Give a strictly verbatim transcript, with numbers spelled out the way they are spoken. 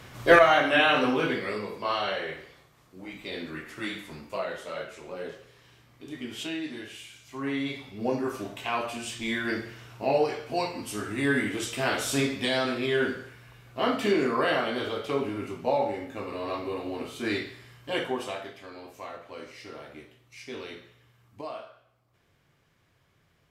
Here I am now in the living room of my weekend retreat from Fireside Chalets. As you can see, there's three wonderful couches here, and all the appointments are here. You just kind of sink down in here. And I'm tuning around, and as I told you, there's a ball game coming on I'm going to want to see. And of course, I could turn on the fireplace should I get chilly. But